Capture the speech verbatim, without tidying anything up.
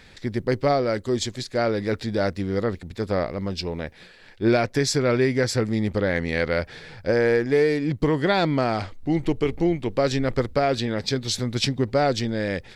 iscritti PayPal, il codice fiscale e gli altri dati, vi verrà recapitata la magione. La tessera Lega Salvini Premier, eh, le, il programma punto per punto, pagina per pagina, centosettantacinque pagine,